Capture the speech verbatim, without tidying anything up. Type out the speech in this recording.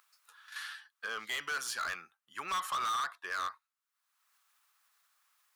Ähm, Game Builders ist ja ein junger Verlag, der